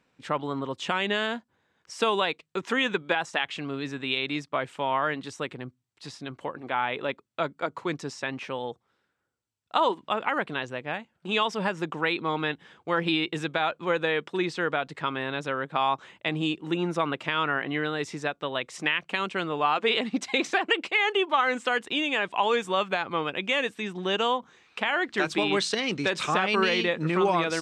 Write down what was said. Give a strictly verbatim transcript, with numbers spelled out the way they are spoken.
Trouble in Little China. So, like, three of the best action movies of the eighties by far, and just, like, an just an important guy, like, a, a quintessential... Oh, I recognize that guy. He also has the great moment where he is about, where the police are about to come in, as I recall, and he leans on the counter, and you realize he's at the like snack counter in the lobby, and he takes out a candy bar and starts eating it. I've always loved that moment. Again, it's these little character That's beats what we're saying. These that tiny, separate it nuanced from the other